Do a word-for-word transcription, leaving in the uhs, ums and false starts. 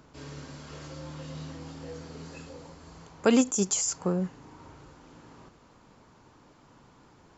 политическую